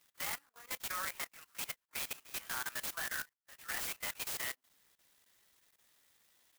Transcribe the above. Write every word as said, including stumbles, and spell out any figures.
Then, when the jury had completed reading the anonymous letter, addressing them, he said,